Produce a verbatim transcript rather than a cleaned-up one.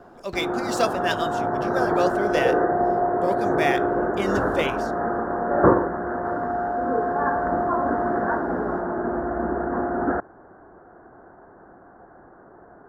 Okay, put yourself in that ump shoe. Would you rather go through that broken bat in the face?